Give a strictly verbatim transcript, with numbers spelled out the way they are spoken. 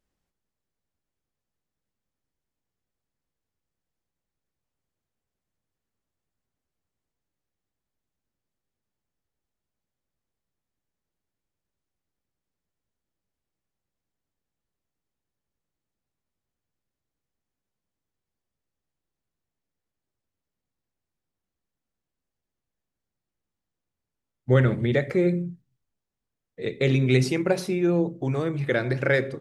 Bueno, mira que eh, el inglés siempre ha sido uno de mis grandes retos.